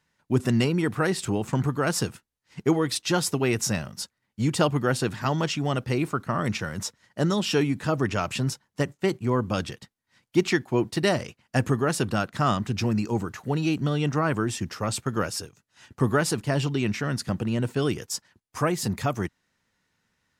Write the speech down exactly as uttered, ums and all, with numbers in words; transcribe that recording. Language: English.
with the Name Your Price tool from Progressive. It works just the way it sounds. You tell Progressive how much you want to pay for car insurance, and they'll show you coverage options that fit your budget. Get your quote today at Progressive dot com to join the over twenty-eight million drivers who trust Progressive. Progressive Casualty Insurance Company and Affiliates. Price and coverage.